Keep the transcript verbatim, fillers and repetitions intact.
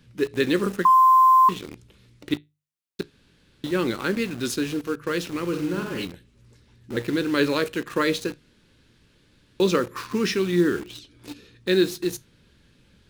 They, they never forget decision. Young, I made a decision for Christ when I was nine. I committed my life to Christ. At, those are crucial years. And it's, it's